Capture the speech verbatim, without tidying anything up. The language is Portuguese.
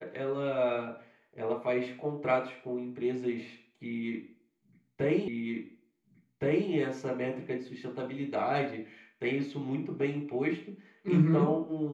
ela, ela faz contratos com empresas que têm, têm essa métrica de sustentabilidade, tem isso muito bem imposto. Uhum. Então,